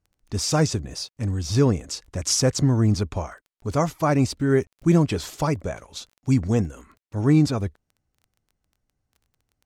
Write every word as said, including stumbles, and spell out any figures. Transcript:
decisiveness, and resilience that sets Marines apart. With our fighting spirit, we don't just fight battles, we win them. Marines are the